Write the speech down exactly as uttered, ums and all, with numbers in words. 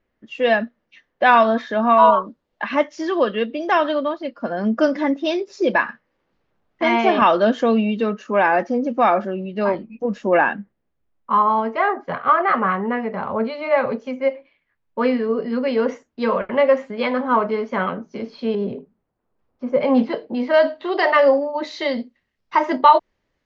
去到的时候，还其实我觉得冰钓这个东西可能更看天气吧，天气哎，好的时候鱼就出来了，天气不好的时候鱼就不出来。哦，这样子啊，哦，那蛮那个的。我就觉得我其实我如如果有时有那个时间的话，我就想就去，就是哎，你住你说租的那个屋是它是包。